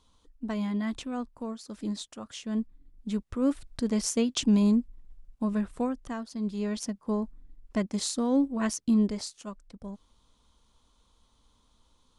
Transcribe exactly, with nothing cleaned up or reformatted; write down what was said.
by a natural course of instruction you proved to the sage men over four thousand years ago that the soul was indestructible.